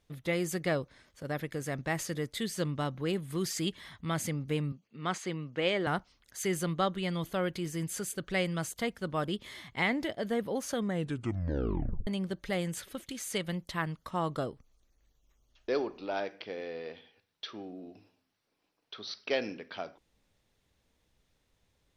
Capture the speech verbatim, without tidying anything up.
days ago. South Africa's ambassador to Zimbabwe, Vusi Masimbela, says Zimbabwean authorities insist the plane must take the body, and they've also made a demand in the plane's fifty-seven ton cargo. They would like uh, to to scan the cargo.